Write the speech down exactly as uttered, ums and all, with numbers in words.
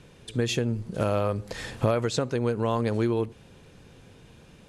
mission. Um, however, something went wrong, and we will